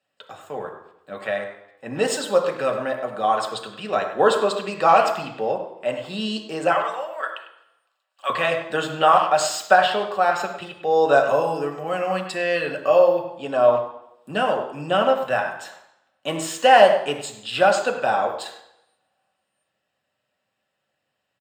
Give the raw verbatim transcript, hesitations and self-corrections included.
authority, okay? And this is what the government of God is supposed to be like. We're supposed to be God's people, and he is our Lord. Okay? There's not a special class of people that, oh, they're more anointed, and oh, you know. No, none of that. Instead, it's just about